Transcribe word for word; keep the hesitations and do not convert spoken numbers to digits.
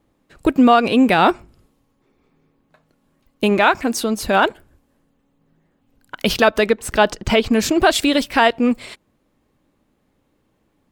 Guten Morgen, Inga. Inga, kannst du uns hören? Ich glaube, da gibt es gerade technisch ein paar Schwierigkeiten.